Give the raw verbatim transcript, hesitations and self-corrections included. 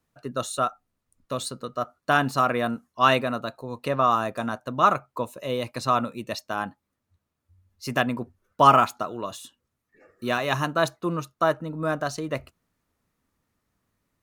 tuossa tuossa tota, tämän sarjan aikana tai koko kevään aikana, että Barkov ei ehkä saanut itsestään sitä niin kuin parasta ulos. Ja, ja hän taisi tunnustaa, että niin kuin myöntää se itsekin